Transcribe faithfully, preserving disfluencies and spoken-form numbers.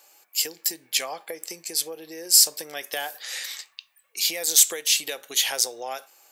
Kilted Jock, I think is what it is, something like that. He has a spreadsheet up which has a lot